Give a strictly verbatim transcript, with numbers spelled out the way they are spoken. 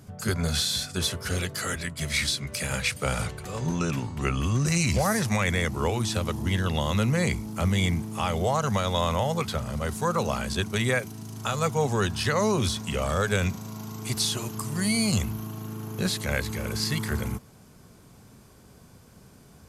Goodness, there's a credit card that gives you some cash back. A little relief. Why does my neighbor always have a greener lawn than me? I mean, I water my lawn all the time, I fertilize it, but yet I look over at Joe's yard and it's so green. This guy's got a secret in